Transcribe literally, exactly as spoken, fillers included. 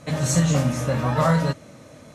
decisions that regardless